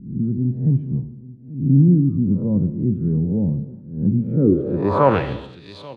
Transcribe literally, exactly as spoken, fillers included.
He was intentional. He knew who the God of Israel was, and he chose to dishonor him.